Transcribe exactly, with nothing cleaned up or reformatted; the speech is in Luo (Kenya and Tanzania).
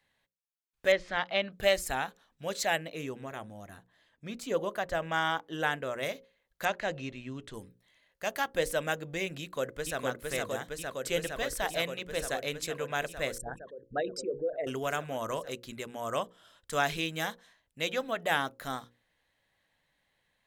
Pesa en pesa mochan e yo moro amora, mitiyogo kata ma landore kaka gir yuto. Kaka pesa mag bengi kod pesa mag fedha, tiend pesa en ni pesa en chenro mar pesa ma itiyogo e alwora moro e kinde moro, to ahinya ne jomodak